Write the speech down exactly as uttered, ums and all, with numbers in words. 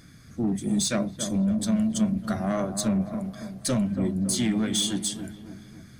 父君孝从张仲，嘎尔正房，郑云继位世子。